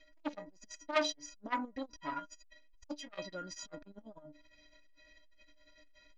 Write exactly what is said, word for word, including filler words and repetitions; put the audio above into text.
Heaven was a spacious, modern-built house situated on a sloping lawn.